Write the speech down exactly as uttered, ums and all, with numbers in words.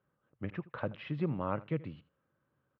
مےٚ چھُ خدشہِ زِ مارکیٹ یی